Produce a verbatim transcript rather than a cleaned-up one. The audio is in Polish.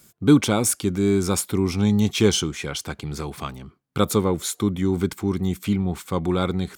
Był czas, kiedy Zastróżny nie cieszył się aż takim zaufaniem. Pracował w studiu Wytwórni Filmów Fabularnych